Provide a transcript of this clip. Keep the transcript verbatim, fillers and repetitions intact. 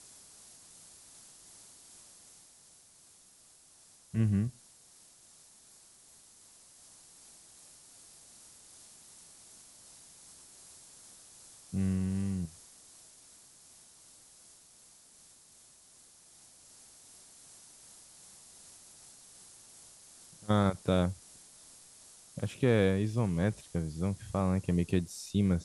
Uhum. Hum. Ah, tá. Acho que é isométrica a visão que fala, né? Que é meio que é de cima,